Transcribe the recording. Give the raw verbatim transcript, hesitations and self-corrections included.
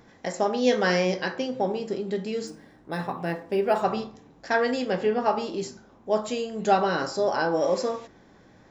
as for me my I think for me to introduce my my favourite hobby currently my favourite hobby is watching drama so I will also